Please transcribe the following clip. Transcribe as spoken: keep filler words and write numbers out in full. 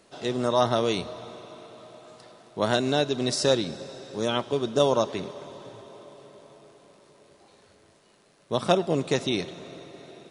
ابن راهويه وهناد بن السري ويعقوب الدورقي وخلق كثير.